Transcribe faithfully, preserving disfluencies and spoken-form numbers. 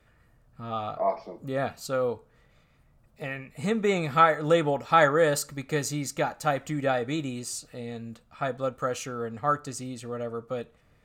Uh, awesome. Yeah. So, and him being high, labeled high risk because he's got type two diabetes and high blood pressure and heart disease or whatever, but